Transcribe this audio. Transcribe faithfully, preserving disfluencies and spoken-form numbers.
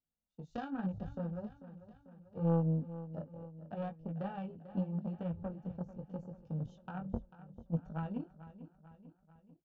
ששם אני חושבת היה כדאי אם היית יכול להתייחס לכסף כמשאב ניטרלי